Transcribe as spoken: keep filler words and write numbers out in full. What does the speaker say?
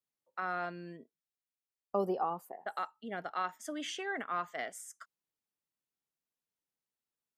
Um, oh, The Office. The, you know, The Office. So we share an office.